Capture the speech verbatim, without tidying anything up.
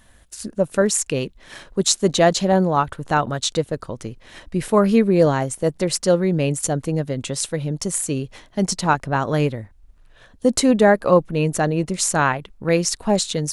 the first gate, which the judge had unlocked without much difficulty, before he realized that there still remained something of interest for him to see and to talk about later. The two dark openings on either side raised questions